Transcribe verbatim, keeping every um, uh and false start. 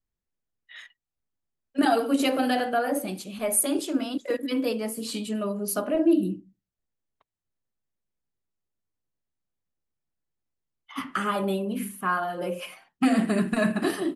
Não, eu curtia quando era adolescente. Recentemente eu inventei de assistir de novo só pra me rir. Ai, nem me fala, Alex.